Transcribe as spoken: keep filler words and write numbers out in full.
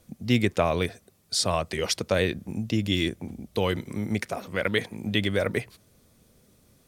digitaalisaatiosta tai digitoim, mikä taas verbi, digiverbi.